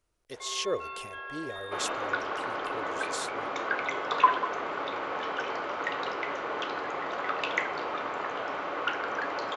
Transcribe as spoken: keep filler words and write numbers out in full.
It surely can't be, I responded, three quarters asleep.